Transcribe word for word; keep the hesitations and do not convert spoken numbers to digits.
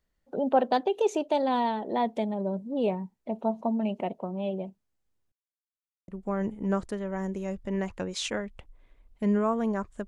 Lo importante es que existe la, la tecnología, te puedes comunicar con ella. Worn knotted around the open neck of his shirt, and rolling up the